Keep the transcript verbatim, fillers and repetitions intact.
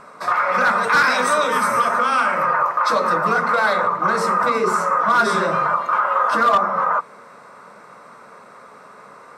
Black Eyes. Black Eye. Shut the Black Eye. Rest in peace. Master. Kill.